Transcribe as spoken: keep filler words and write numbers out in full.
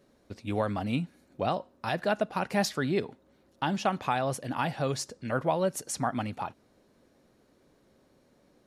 with your money? Well, I've got the podcast for you. I'm Sean Pyles, and I host NerdWallet's Smart Money Podcast.